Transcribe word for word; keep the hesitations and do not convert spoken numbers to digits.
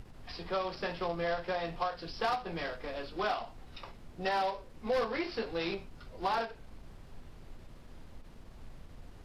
Mexico, Central America, and parts of South America as well. Now, more recently, a lot of